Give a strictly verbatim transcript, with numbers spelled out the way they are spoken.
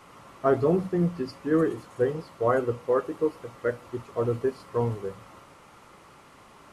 I don't think this theory explains why the particles affect each other this strongly.